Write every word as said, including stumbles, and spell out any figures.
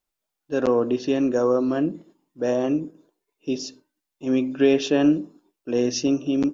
The Rhodesian government banned his emigration, placing him